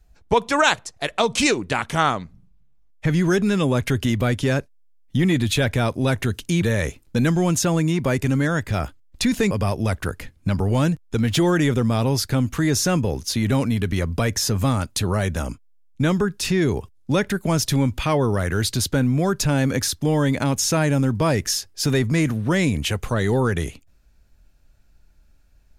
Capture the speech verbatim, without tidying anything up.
Book direct at L Q dot com. Have you ridden an electric e-bike yet? You need to check out Lectric E-Day, the number one selling e-bike in America. Two things about Lectric. Number one, the majority of their models come pre-assembled, so you don't need to be a bike savant to ride them. Number two, Lectric wants to empower riders to spend more time exploring outside on their bikes, so they've made range a priority.